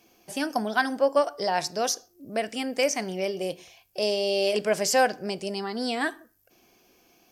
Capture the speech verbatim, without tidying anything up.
Comulgan un poco las dos vertientes a nivel de eh, el profesor me tiene manía,